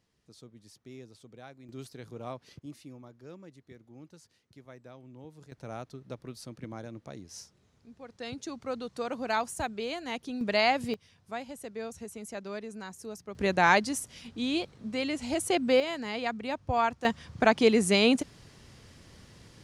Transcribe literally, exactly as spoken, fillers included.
sobre despesa, sobre agroindústria rural, enfim, uma gama de perguntas que vai dar um novo retrato da produção primária no país. Importante o produtor rural saber, né, que em breve vai receber os recenseadores nas suas propriedades e deles receber, né, e abrir a porta para que eles entrem.